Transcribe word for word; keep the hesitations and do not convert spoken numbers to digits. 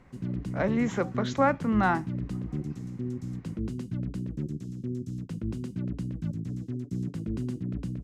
Алиса, пошла ты на.